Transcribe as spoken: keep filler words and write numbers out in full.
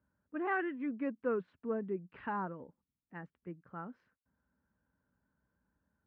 "But how did you get those splendid cattle?" asked Big Klaus.